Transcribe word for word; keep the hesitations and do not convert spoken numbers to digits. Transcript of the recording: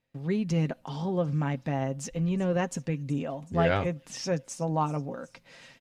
redid all of my beds. And, you know, that's a big deal. Like yeah. it's, it's a lot of work.